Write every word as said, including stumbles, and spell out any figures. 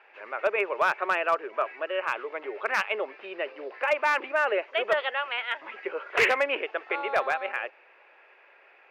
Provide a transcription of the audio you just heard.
ก็มีเหตุผลว่าทำไมเราถึงแบบไม่ได้ถ่ายรูปกันอยู่ขนาดไอ้หนุ่มจีนเนี่ยอยู่ใกล้บ้านพี่มากเลยได้เจอกันบ้างไหมอ่ะไม่เจอคือถ้าไม่มีเหตุจำเป็นที่แบบแวะไปหา